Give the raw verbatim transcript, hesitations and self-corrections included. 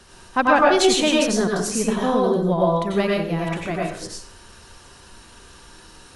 I brought Mister James enough to see the hole in the wall directly after breakfast.